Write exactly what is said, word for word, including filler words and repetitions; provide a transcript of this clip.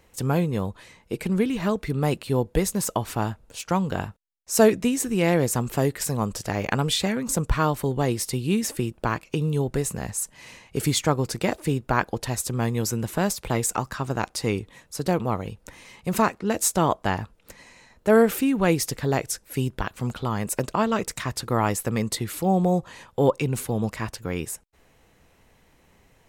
testimonial, it can really help you make your business offer stronger. So these are the areas I'm focusing on today, and I'm sharing some powerful ways to use feedback in your business. If you struggle to get feedback or testimonials in the first place, I'll cover that too, so don't worry. In fact, let's start there. There are a few ways to collect feedback from clients, and I like to categorize them into formal or informal categories.